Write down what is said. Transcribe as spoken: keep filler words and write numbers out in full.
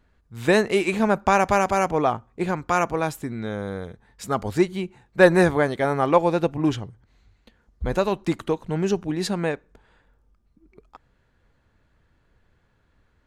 Δεν, είχαμε πάρα πάρα πάρα πολλά. Είχαμε πάρα πολλά στην, ε, στην αποθήκη. Δεν έφευγαν για κανένα λόγο, δεν τα πουλούσαμε. Μετά το TikTok νομίζω πουλήσαμε